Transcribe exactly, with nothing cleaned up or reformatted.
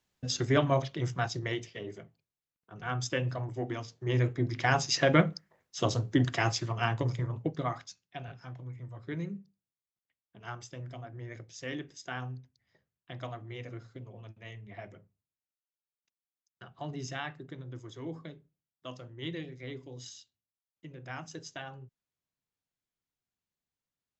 zoveel mogelijk informatie mee te geven. Een aanbesteding kan bijvoorbeeld meerdere publicaties hebben, zoals een publicatie van aankondiging van opdracht en een aankondiging van gunning. Een aanbesteding kan uit meerdere percelen bestaan en kan ook meerdere gegunde ondernemingen hebben. Nou, al die zaken kunnen ervoor zorgen dat er meerdere regels in de dataset staan